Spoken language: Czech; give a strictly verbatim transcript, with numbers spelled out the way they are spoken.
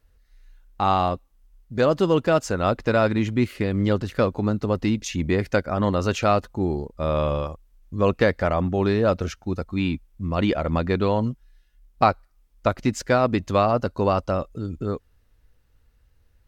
A byla to velká cena, která, když bych měl teďka komentovat její příběh, tak ano, na začátku uh, velké karamboly a trošku takový malý Armagedon, pak taktická bitva, taková ta uh,